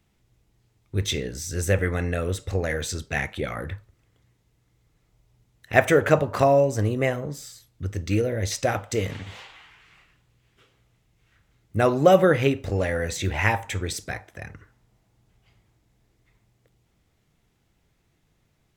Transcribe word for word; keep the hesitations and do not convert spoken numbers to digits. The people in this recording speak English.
which is, as everyone knows, Polaris' backyard. After a couple calls and emails with the dealer, I stopped in. Now, love or hate Polaris, you have to respect them.